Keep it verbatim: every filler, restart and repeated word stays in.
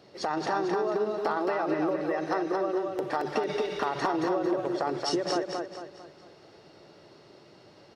สร้างทางด่วนต่างแล้วในรถแล่นทางด่วนทางเทศหาทางด่วนระบบสารเชียบ